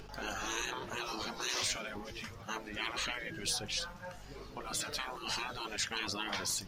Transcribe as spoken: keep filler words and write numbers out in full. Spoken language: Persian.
مهمون شده بودیم، همدیگر رو خیلی دوست داشتیم. خلاصه تا آخر دانشگاه از نم رسیدیم.